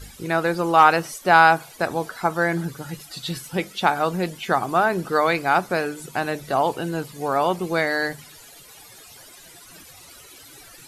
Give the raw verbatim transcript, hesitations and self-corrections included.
You know, there's a lot of stuff that we'll cover in regards to just like childhood trauma and growing up as an adult in this world where